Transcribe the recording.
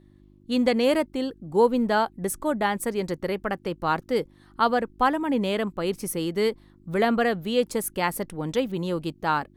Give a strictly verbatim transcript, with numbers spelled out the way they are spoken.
இந்த நேரத்தில், Govinda disco dancer என்ற திரைப்படத்தைப் பார்த்து, அவர் பல மணி நேரம் பயிற்சி செய்து, விளம்பர விஎச்எஸ் கேசட் ஒன்றை விநியோகித்தார்.